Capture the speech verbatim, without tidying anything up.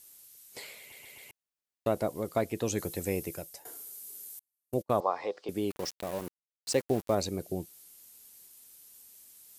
Kaikki tosikot ja veitikat. Mukava hetki viikosta on se, kun pääsemme kun